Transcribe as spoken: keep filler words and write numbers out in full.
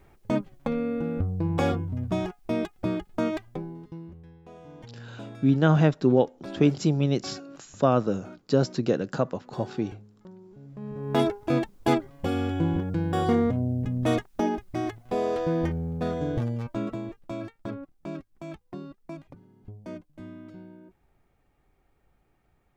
We now have to walk twenty minutes farther just to get a cup of coffee.